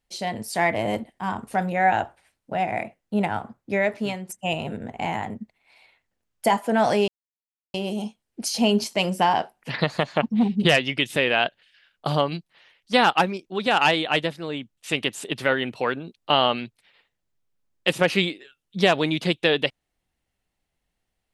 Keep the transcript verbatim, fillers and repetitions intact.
started um, from Europe, where, you know, Europeans came and definitely changed things up. Yeah, you could say that. Um, yeah, I mean, well, yeah, I, I definitely think it's it's very important. Um, especially, yeah, when you take the, the